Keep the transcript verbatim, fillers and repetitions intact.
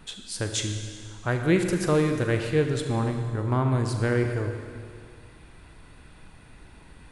said she. "I grieve to tell you that I hear this morning your mamma is very ill."